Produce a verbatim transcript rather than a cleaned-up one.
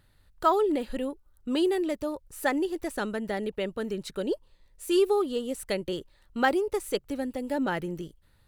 కౌల్ నెహ్రూ, మీనన్లతో సన్నిహిత సంబంధాన్ని పెంపొందించుకుని సిఓఏఎస్ కంటే మరింత శక్తివంతంగా మారింది.